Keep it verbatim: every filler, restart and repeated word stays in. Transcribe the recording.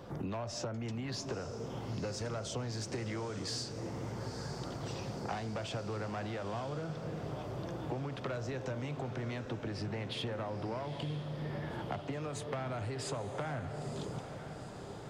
Nossa ministra das Relações Exteriores, a embaixadora Maria Laura. Com muito prazer também cumprimento o presidente Geraldo Alckmin, apenas para ressaltar